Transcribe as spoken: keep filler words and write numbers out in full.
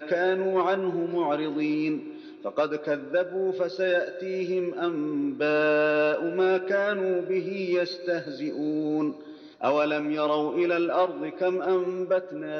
كانوا عنه معرضين فقد كذبوا فسيأتيهم أنباء ما كانوا به يستهزئون أولم يروا إلى الأرض كم أنبتنا